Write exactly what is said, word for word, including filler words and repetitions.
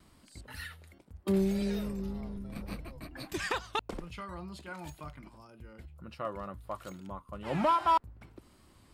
I'm gonna try run this game on fucking high, joke. I'm gonna try run a fucking muck on your mama!